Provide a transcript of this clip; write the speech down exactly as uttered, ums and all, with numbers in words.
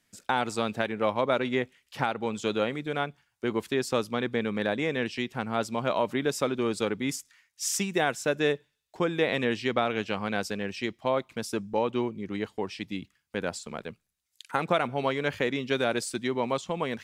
ارزان ترین راه‌ها برای کربن زدایی میدونن. به گفته سازمان بین‌المللی انرژی تنها از ماه آوریل سال دو هزار و بیست سی درصد کل انرژی برق جهان از انرژی پاک مثل باد و نیروی خورشیدی به دست اومده. همکارم همایون خیری اینجا در استودیو با ماست. همایون،